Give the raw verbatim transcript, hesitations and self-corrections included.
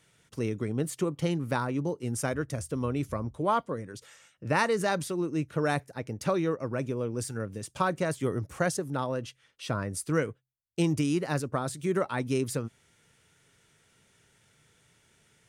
plea agreements to obtain valuable insider testimony from cooperators. That is absolutely correct. I can tell you're a regular listener of this podcast. Your impressive knowledge shines through. Indeed, as a prosecutor, I gave some